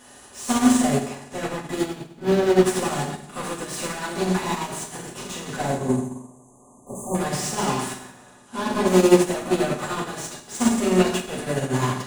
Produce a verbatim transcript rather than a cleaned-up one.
some sake, there would be morning flood over the surrounding paths and the kitchen garden. For myself, I believe that we are promised something much bigger than that.